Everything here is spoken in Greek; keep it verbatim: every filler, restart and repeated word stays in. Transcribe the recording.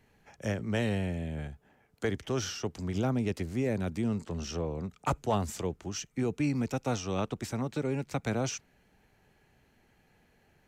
ε, με περιπτώσεις όπου μιλάμε για τη βία εναντίον των ζώων από ανθρώπους οι οποίοι μετά τα ζώα το πιθανότερο είναι ότι θα περάσουν